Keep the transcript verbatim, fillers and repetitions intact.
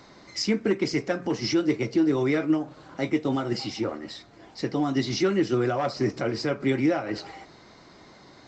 Siempre que se está en posición de gestión de gobierno hay que tomar decisiones. Se toman decisiones sobre la base de establecer prioridades.